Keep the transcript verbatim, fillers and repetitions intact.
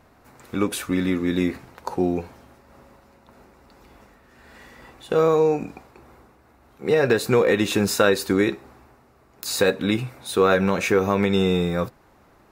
It looks really really cool. So yeah, there's no edition size to it, sadly, so I'm not sure how many of